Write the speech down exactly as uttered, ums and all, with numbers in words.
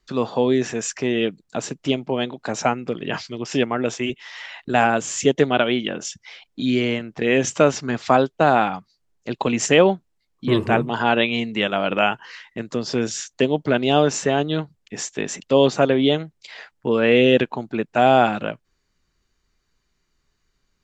los hobbies es que hace tiempo vengo cazándole, ya me gusta llamarlo así, las siete maravillas. Y entre estas me falta el Coliseo y el Taj Ujú. Mahal en India, la verdad. Entonces, tengo planeado este año, este, si todo sale bien, poder completar